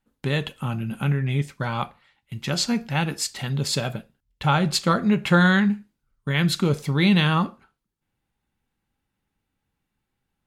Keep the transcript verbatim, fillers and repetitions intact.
bit on an underneath route, and just like that, it's ten to seven. Tide's starting to turn. Rams go three and out.